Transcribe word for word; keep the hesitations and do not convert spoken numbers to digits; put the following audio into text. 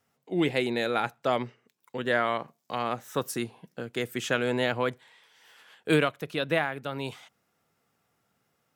Újhelyinél láttam, ugye a, a szoci képviselőnél, hogy ő rakta ki a Deák Dani